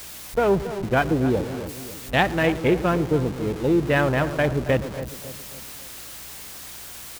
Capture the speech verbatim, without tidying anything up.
So, he got the wheel. That night, Hayfine Grizzlebeard laid down outside her bedroom.